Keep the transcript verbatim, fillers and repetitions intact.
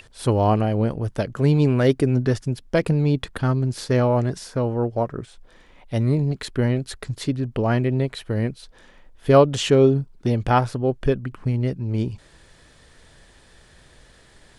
So on I went with that gleaming lake in the distance beckoned me to come and sail on its silver waters. And inexperience, conceited, blind inexperience, failed to show the impassable pit between it and me.